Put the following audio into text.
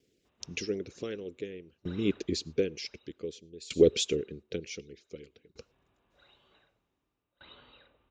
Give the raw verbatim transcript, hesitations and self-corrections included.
During the final game, Meat is benched because Miss Webster intentionally failed him.